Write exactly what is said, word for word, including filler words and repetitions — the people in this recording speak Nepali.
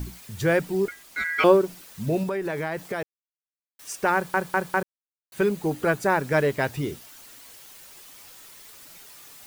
जयपुर और मुम्बई लगायतका स्टार फिल्मको प्रचार गरेका थिए।